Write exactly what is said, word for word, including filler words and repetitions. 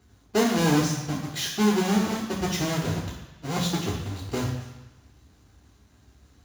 Then there is an extraordinary opportunity, the hostages' death.